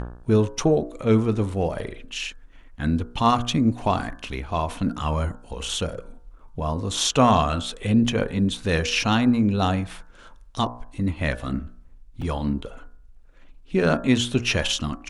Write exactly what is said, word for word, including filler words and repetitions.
we'll talk over the voyage, and departing quietly half an hour or so, while the stars enter into their shining life up in heaven yonder. Here is the chestnut